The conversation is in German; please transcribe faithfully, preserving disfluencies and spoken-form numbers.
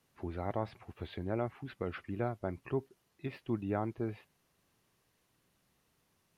Posadas professioneller Fußballspieler beim Club Estudiantes